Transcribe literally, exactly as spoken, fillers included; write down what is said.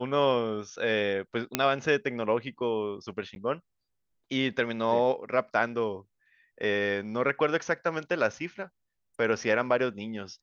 unos, eh, pues un avance tecnológico súper chingón y terminó sí. raptando, eh, no recuerdo exactamente la cifra, pero sí eran varios niños.